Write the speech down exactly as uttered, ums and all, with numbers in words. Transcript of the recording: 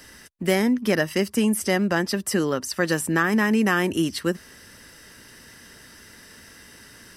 Then get a fifteen-stem bunch of tulips for just nine ninety-nine each with